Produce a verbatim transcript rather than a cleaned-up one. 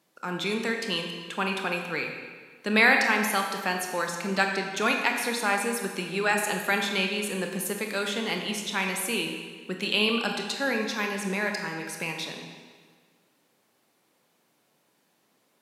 On June thirteenth, twenty twenty-three, the Maritime Self-Defense Force conducted joint exercises with the U S and French navies in the Pacific Ocean and East China Sea, with the aim of deterring China's maritime expansion.